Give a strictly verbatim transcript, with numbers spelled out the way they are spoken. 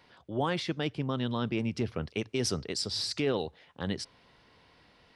Why should making money online be any different? It isn't. It's a skill, and it's